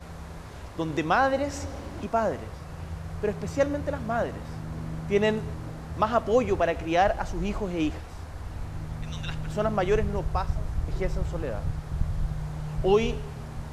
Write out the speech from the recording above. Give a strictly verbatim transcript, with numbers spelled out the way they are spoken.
donde madres y padres, pero especialmente las madres, tienen más apoyo para criar a sus hijos e hijas, en donde las personas mayores no pasan vejez en soledad. Hoy